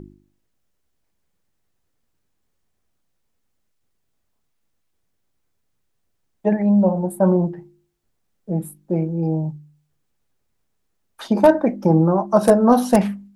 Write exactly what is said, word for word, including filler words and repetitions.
Qué lindo, honestamente. Este, fíjate que no, o sea, no sé.